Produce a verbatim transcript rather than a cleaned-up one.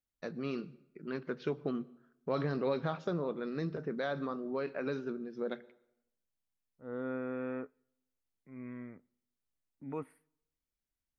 ادمين، ان انت تشوفهم وجها لوجه احسن، ولا ان انت تبقى قاعد مع الموبايل ألذ بالنسبه لك؟ أه... مم، بص،